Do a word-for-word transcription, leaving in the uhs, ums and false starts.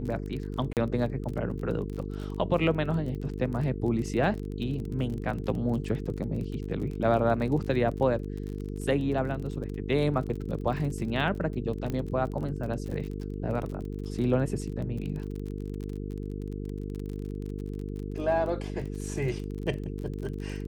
invertir, aunque no tenga que comprar un producto, o por lo menos en estos temas de publicidad. Y me encantó mucho esto que me dijiste, Luis. La verdad me gustaría poder seguir hablando sobre este tema, que tú me puedas enseñar para que yo también pueda comenzar a hacer esto. La verdad, sí lo necesito en mi vida. Claro que sí.